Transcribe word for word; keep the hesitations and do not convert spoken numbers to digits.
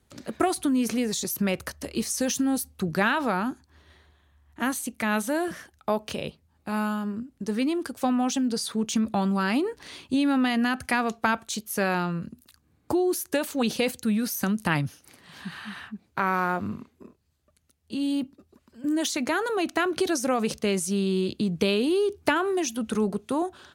просто не излизаше сметката. И всъщност тогава аз си казах, окей, Uh, да видим какво можем да случим онлайн. И имаме една такава папчица Cool stuff we have to use sometime. Uh, и на шега на майтам ги разрових тези идеи. Там, между другото,